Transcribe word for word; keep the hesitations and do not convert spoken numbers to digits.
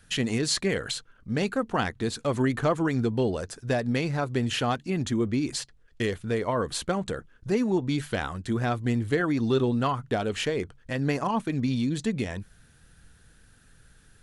is scarce, make a practice of recovering the bullets that may have been shot into a beast. If they are of spelter, they will be found to have been very little knocked out of shape and may often be used again